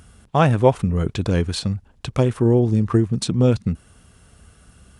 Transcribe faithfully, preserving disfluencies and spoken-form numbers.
I have often wrote to Davison to pay for all the improvements at Merton.